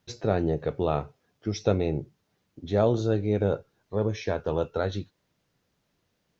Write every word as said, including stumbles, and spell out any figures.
M'estranya que Pla, justament, ja els haguera rebaixat a la tràgica.